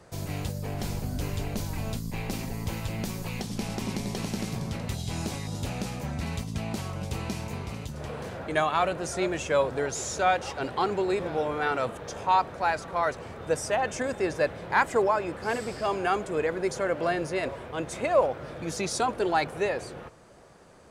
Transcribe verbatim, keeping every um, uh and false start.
You know, out at the SEMA show, there's such an unbelievable amount of top-class cars. The sad truth is that after a while, you kind of become numb to it. Everything sort of blends in until you see something like this.